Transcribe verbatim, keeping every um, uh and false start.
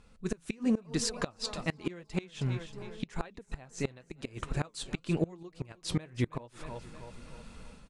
With a feeling of disgust and irritation, he tried to pass in at the gate without speaking or looking at Smerdyakov.